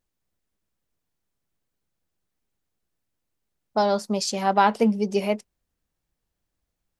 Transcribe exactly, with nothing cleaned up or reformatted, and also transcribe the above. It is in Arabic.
خلاص ماشي، هبعتلك فيديوهات